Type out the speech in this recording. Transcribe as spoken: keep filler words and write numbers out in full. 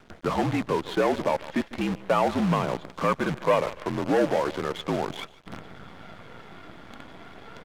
The Home Depot sells about fifteen thousand miles of carpeted product from the roll bars in our stores.